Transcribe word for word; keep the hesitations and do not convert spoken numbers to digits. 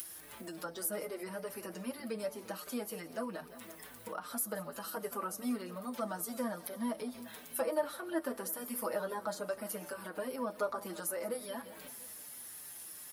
ضد الجزائر بهدف تدمير البنية التحتية للدولة. وحسب المتحدث الرسمي للمنظمة زيدان القنائي، فإن الحملة تستهدف إغلاق شبكة الكهرباء والطاقة الجزائرية